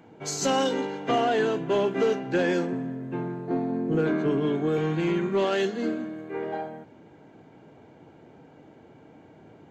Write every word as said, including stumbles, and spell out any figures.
Sang high above the dale, little Willie Riley